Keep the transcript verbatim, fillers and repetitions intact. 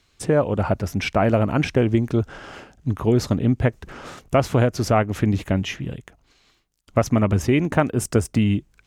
her oder hat das einen steileren Anstellwinkel, einen größeren Impact? Das vorherzusagen, finde ich ganz schwierig. Was man aber sehen kann, ist, dass die